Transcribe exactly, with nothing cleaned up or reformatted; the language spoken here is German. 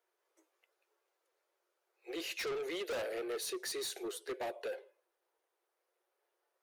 Nicht schon wieder eine Sexismusdebatte!